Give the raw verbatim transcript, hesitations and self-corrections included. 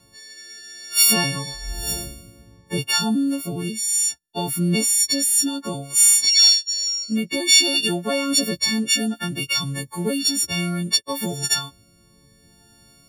Then, become the voice of Mister Snuggles. Negotiate your way out of a tantrum and become the greatest parent of all time.